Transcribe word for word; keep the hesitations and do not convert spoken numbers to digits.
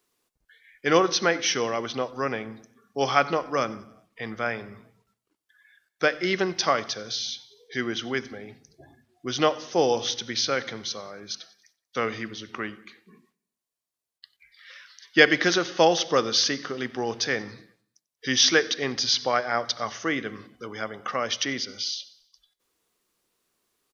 in order to make sure I was not running or had not run in vain. But even Titus, who was with me, was not forced to be circumcised, though he was a Greek. Yet because of false brothers secretly brought in, who slipped in to spy out our freedom that we have in Christ Jesus,